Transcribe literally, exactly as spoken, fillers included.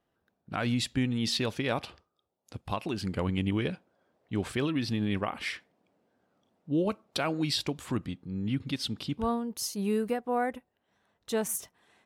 Now you spooning yourself out. The puddle isn't going anywhere. Your fella isn't in any rush. Why don't we stop for a bit and you can get some kip? Won't you get bored? Just